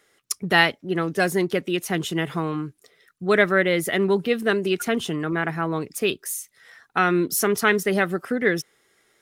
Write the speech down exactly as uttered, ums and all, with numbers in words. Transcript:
that, you know, doesn't get the attention at home, whatever it is, and we'll give them the attention no matter how long it takes. Um, sometimes they have recruiters